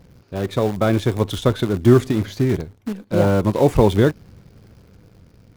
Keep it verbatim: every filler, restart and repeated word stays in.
Ja, ik zou bijna zeggen wat we straks zeggen, durf te investeren. Ja. Uh, want overal is werk.